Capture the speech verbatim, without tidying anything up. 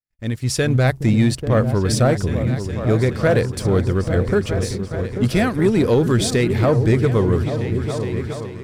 And if you send back the used part for recycling, you'll get credit toward the repair purchase. You can't really overstate how big of a re-